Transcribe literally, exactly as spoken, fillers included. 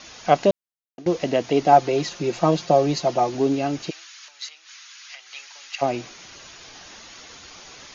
After a look at the database, we found stories about Gunyang Qing, Fu Xing, and Ding Kun Choi.